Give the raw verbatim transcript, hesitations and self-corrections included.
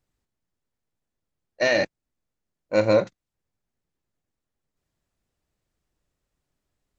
É, aham.